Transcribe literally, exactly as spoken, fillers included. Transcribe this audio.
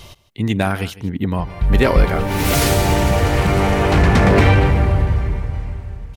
in die Nachrichten wie immer mit der Olga.